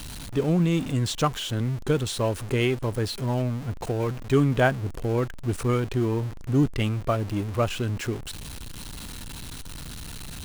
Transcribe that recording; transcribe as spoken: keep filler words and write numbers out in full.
The only instruction Kutuzov gave of his own accord during that report referred to looting by the Russian troops.